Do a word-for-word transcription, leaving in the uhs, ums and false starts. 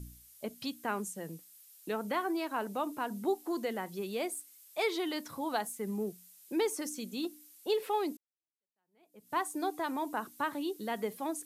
et Pete Townshend. Leur dernier album parle beaucoup de la vieillesse et je le trouve assez mou. Mais ceci dit, ils font une tournée cette année et passent notamment par Paris, La Défense